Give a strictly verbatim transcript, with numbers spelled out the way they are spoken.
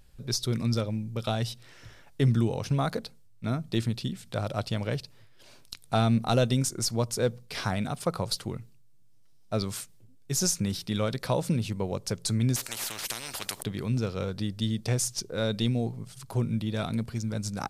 bist du in unserem Bereich im Blue Ocean Market, ne? Definitiv, da hat Artyom recht. Ähm, allerdings ist WhatsApp kein Abverkaufstool. Also f- ist es nicht. Die Leute kaufen nicht über WhatsApp, zumindest nicht so Stangenprodukte wie unsere. Die, die Test-Demo-Kunden, die da angepriesen werden, sind